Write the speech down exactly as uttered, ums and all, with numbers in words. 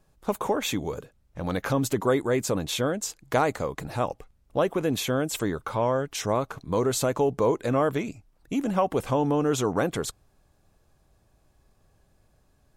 Of course you would. And when it comes to great rates on insurance, Geico can help. Like with insurance for your car, truck, motorcycle, boat, and R V. Even help with homeowners or renters.